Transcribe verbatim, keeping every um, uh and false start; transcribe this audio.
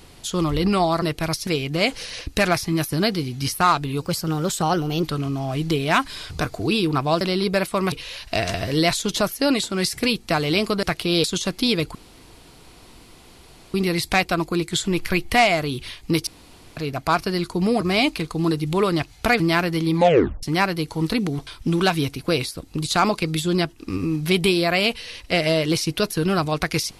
sono le norme per sede per l'assegnazione degli disabili. Io questo non lo so, al momento non ho idea, per cui una volta le libere formazioni, eh, le associazioni sono iscritte all'elenco delle che associative, quindi rispettano quelli che sono i criteri necessari da parte del comune, che il comune di Bologna pregnare degli immobili, assegnare dei contributi, nulla vieti questo. Diciamo che bisogna mh, vedere eh, le situazioni una volta che si